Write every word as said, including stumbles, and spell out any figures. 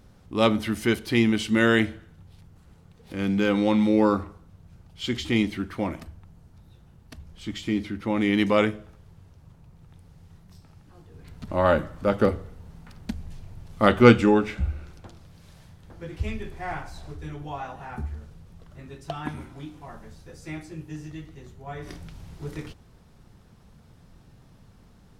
eleven through fifteen, Miss Mary. And then one more, sixteen through twenty. sixteen through twenty, anybody? I'll do it. All right, Becca. All right, go ahead, George. But it came to pass within a while after, in the time of wheat harvest, that Samson visited his wife with a